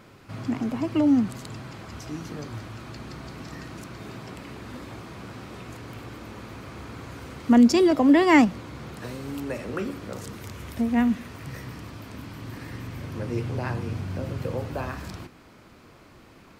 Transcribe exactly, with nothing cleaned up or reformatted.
Nặng cả hết luôn. Mình xíu nữa cũng đứa ngay. Nặng mấy rồi. Thấy không? Mà đi không đa thì có chỗ không đa.